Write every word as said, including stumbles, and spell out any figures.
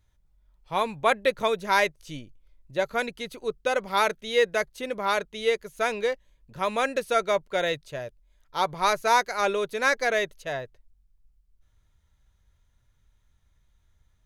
हम बड्ड खौँझाइत छी जखन किछु उत्तर भारतीय दक्षिण भारतीयक सङ्ग घमंडसँ गप करैत छथि आ भाषाक आलोचना करैत छथि।